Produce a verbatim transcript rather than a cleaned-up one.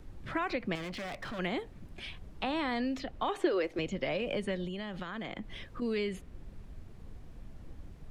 project manager at Kone. And also with me today is Alina Vane, who is